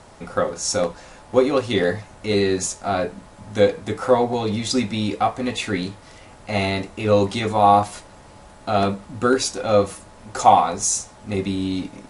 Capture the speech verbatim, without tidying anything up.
crows. So what you'll hear is uh, the, the crow will usually be up in a tree, and it'll give off a burst of caws, maybe